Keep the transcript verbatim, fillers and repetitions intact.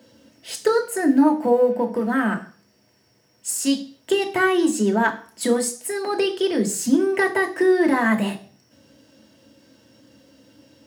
一つの広告は、湿気退治は除湿もできる新型クーラーで。